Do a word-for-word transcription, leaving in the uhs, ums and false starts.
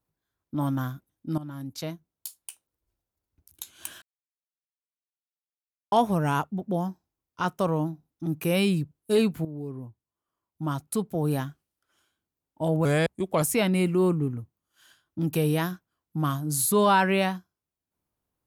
nọ na nọ na nche. Ọ hụrụ akpụkpọ atụrụ nke eyipụworo ma tupu ya, o wee yikwasị ya n'elu olulu nke ya ma zogharịa